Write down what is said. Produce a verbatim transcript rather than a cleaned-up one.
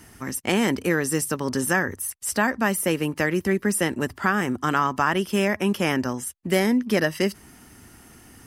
and irresistible desserts. Start by saving thirty-three percent with Prime on all body care and candles. Then get a fifty